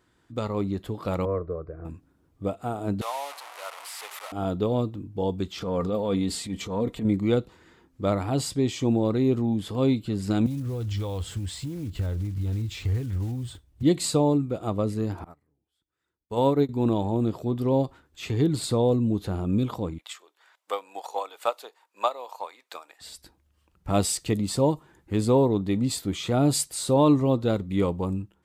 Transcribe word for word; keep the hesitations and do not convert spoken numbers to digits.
برای تو قرار دادم و اعداد در سفر اعداد باب چهارده آیه سی و چهار که میگوید بر حسب شماره روزهایی که زمین را جاسوسی میکردید، یعنی چهل روز، یک سال به عوض هر روز بار گناهان خود را چهل سال متحمل خواهید شد و مخالفت مرا خواهید دانست. پس کلیسا هزار و دویست و شصت سال را در بیابان